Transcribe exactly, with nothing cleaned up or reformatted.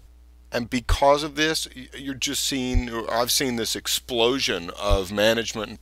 And because of this, you're just seeing, I've seen this explosion of management and